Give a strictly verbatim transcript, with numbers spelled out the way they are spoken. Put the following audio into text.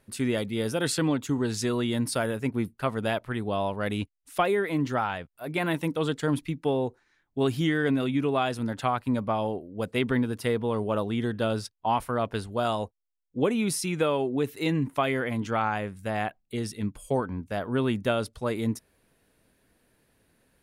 to the ideas that are similar to resilience. I think we've covered that pretty well already. Fire and drive. Again, I think those are terms people will hear and they'll utilize when they're talking about what they bring to the table or what a leader does offer up as well. What do you see, though, within fire and drive that is important, that really does play into?